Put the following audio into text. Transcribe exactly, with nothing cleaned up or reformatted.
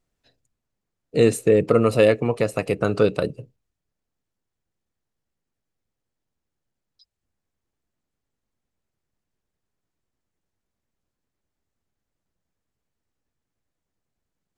Este, pero no sabía como que hasta qué tanto detalle.